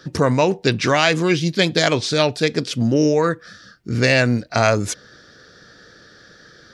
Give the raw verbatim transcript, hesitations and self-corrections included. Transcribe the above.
promote the drivers? You think that'll sell tickets more than uh,